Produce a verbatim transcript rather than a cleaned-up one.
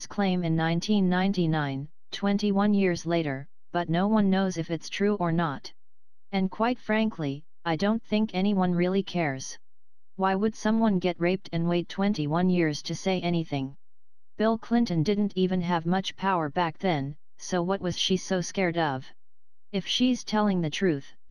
claim in nineteen ninety-nine, twenty-one years later, but no one knows if it's true or not. And quite frankly, I don't think anyone really cares. Why would someone get raped and wait twenty-one years to say anything? Bill Clinton didn't even have much power back then, so what was she so scared of? If she's telling the truth,